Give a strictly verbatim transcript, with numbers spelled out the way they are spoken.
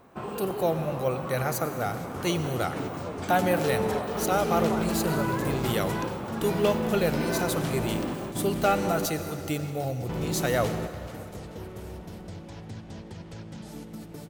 तुर्क-मंगल देरहासारग्रा तैमुरा Tamerlane सा भारतनि सोहोर दिल्लीयाव तुगलक फोलेरनि सासनगिरि सुल्तान नासिर उद्दीन महमूदनि सायाव